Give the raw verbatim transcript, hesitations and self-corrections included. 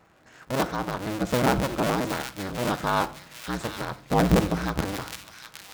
มูลค่าบาทหนึ่งก็ซื้อมาหุ้นก็ร้อยบาทเนี่ยมูลค่าห้าสิบบาทร้อยหุ้นก็ห้าพันบาท